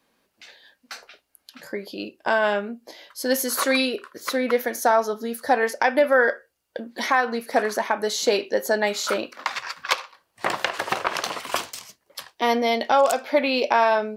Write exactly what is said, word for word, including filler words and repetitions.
creaky. Um, so this is three three different styles of leaf cutters. I've never had leaf cutters that have this shape. That's a nice shape. And then, oh, a pretty um,